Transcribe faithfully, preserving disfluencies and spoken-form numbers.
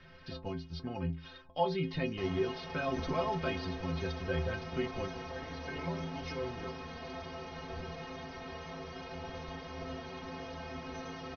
points this morning. Aussie ten-year yields fell twelve basis points yesterday, down to three point.